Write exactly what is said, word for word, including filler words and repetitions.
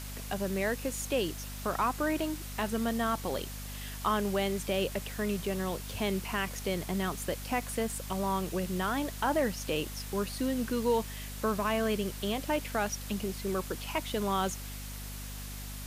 of America's states for operating as a monopoly. On Wednesday, Attorney General Ken Paxton announced that Texas, along with nine other states, were suing Google for violating antitrust and consumer protection laws